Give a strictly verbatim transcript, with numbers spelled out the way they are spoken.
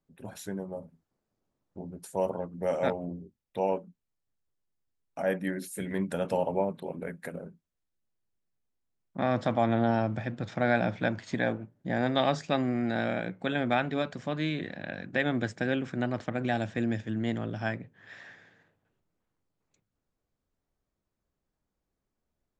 تروح سينما ونتفرج بقى لا، وتقعد عادي فيلمين تلاتة ورا بعض، ولا ايه الكلام؟ اه طبعا انا بحب اتفرج على افلام كتير قوي. يعني انا اصلا آه، كل ما يبقى عندي وقت فاضي آه، دايما بستغله في ان انا اتفرج لي على فيلم فيلمين ولا حاجه.